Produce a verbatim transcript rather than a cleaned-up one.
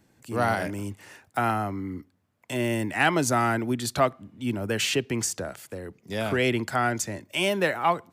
You right. know what I mean? Um, and Amazon, we just talked, you know, they're shipping stuff. They're yeah. creating content. And they're out